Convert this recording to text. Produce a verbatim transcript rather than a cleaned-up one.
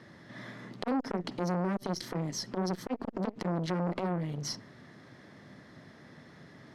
Dunkirk is in northeast France and was a frequent victim of German air raids.